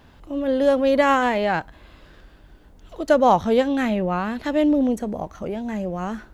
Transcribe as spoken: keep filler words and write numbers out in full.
ก็มันเลือกไม่ได้อ่ะกูจะบอกเขายังไงวะถ้าเป็นมึงมึงจะบอกเขายังไงวะ